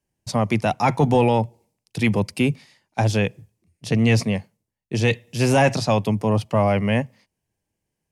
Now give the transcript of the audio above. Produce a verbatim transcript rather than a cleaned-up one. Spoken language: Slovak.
sa ma pýta, ako bolo tri bodky a že, že dnes nie. Že, že zajtra sa o tom porozprávajme.